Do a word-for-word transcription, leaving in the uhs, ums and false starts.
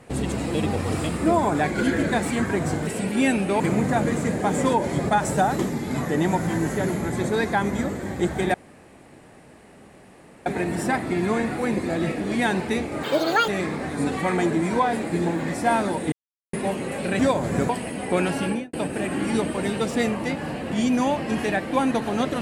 hechos históricos, por ejemplo? No, la crítica siempre existe. Si viendo que muchas veces pasó y pasa, y tenemos que iniciar un proceso de cambio, es que la El aprendizaje no encuentra al estudiante de forma individual, inmovilizado, recibió conocimientos preadquiridos por el docente y no interactuando con otros